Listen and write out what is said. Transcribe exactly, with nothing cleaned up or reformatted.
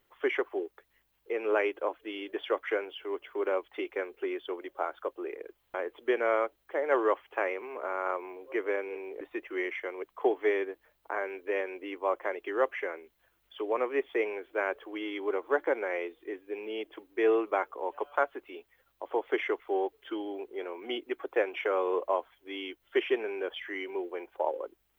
fisher folk in light of the disruptions which would have taken place over the past couple of years. Uh, it's been a kind of rough time um, given the situation with COVID and then the volcanic eruption. So one of the things that we would have recognized is the need to build back our capacity of our fisher folk to, you know, meet the potential of the fishing industry moving forward.